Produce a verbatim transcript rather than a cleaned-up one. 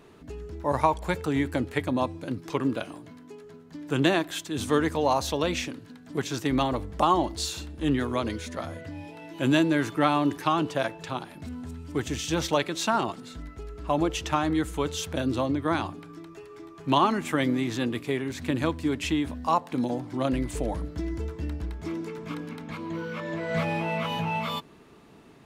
or how quickly you can pick them up and put them down. The next is vertical oscillation, which is the amount of bounce in your running stride. And then there's ground contact time, which is just like it sounds, how much time your foot spends on the ground. Monitoring these indicators can help you achieve optimal running form.